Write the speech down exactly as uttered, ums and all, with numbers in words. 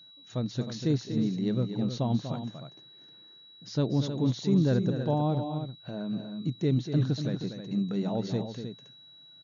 van sukses in die lewe kon saamvat, sou ons kon sien dat dit 'n paar um, items ingesluit het en behels het